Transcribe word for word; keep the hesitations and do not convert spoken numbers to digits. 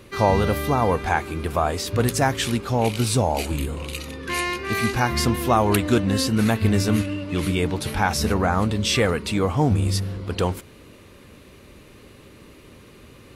Call it a flower packing device, but it's actually called the Zoll wheel. If you pack some flowery goodness in the mechanism, you'll be able to pass it around and share it to your homies, but don't